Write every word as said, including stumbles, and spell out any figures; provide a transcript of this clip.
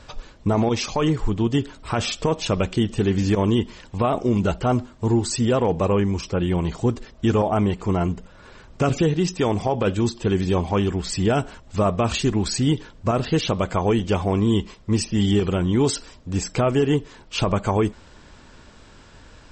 نمایش‌های حدود هشتاد شبکه تلویزیونی و عمدتاً روسیه را برای مشتریان خود ارائه می‌کنند. در فهرست آنها به جز تلویزیون‌های روسیه و بخش روسی، برخی شبکه‌های جهانی مثل یورونیوز، دیسکاوری، شبکه‌های